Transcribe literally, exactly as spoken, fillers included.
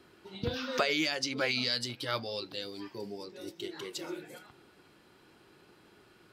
भैया जी भैया जी क्या बोलते हैं, उनको बोलते हैं के के जान।